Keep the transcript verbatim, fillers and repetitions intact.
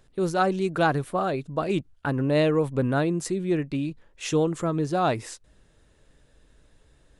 He was highly gratified by it, and an air of benign severity shone from his eyes.